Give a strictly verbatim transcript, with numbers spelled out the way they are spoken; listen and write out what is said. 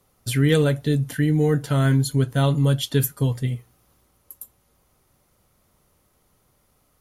He was re-elected three more times without much difficulty.